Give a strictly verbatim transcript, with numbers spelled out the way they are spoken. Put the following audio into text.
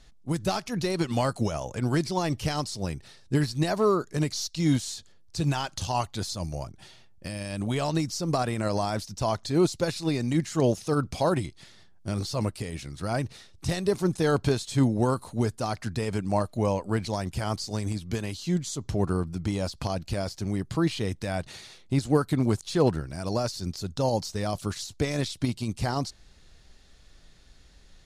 With Doctor David Markwell and Ridgeline Counseling, there's never an excuse to not talk to someone. And we all need somebody in our lives to talk to, especially a neutral third party on some occasions, right? Ten different therapists who work with Doctor David Markwell at Ridgeline Counseling. He's been a huge supporter of the B S podcast, and we appreciate that. He's working with children, adolescents, adults. They offer Spanish-speaking counseling.